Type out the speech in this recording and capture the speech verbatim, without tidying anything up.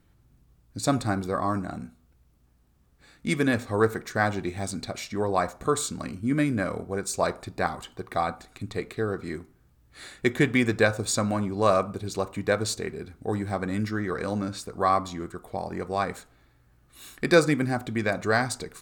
And sometimes there are none. Even if horrific tragedy hasn't touched your life personally, you may know what it's like to doubt that God can take care of you. It could be the death of someone you loved that has left you devastated, or you have an injury or illness that robs you of your quality of life. It doesn't even have to be that drastic.